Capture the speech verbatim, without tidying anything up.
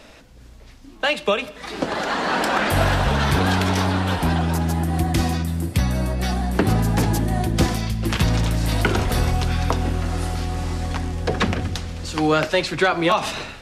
Thanks, buddy. So, uh, thanks for dropping me off.